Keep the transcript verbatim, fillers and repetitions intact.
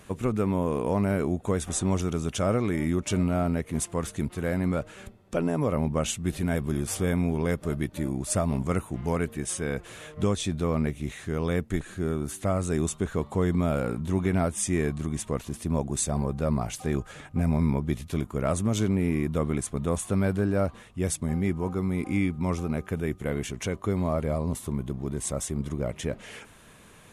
opravdamo one u koje smo se možda razočarali juče na nekim sportskim terenima. Pa ne moramo baš biti najbolji u svemu, lepo je biti u samom vrhu, boriti se, doći do nekih lepih staza i uspeha o kojima druge nacije, drugi sportisti mogu samo da maštaju. Nemojmo biti toliko razmaženi, dobili smo dosta medalja, jesmo i mi, boga mi, i možda nekada i previše očekujemo, a realnost ume da bude sasvim drugačija.